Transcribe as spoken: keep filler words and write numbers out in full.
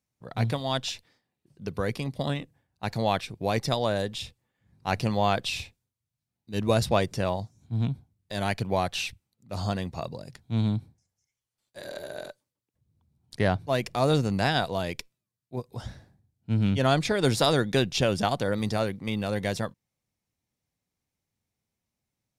Mm-hmm. I can watch The Breaking Point. I can watch Whitetail Edge. I can watch Midwest Whitetail. Mm-hmm. And I could watch The Hunting Public. Mm-hmm. Uh, yeah. Like, other than that, like, wh mm-hmm. you know, I'm sure there's other good shows out there. I mean, to other, I mean, other guys aren't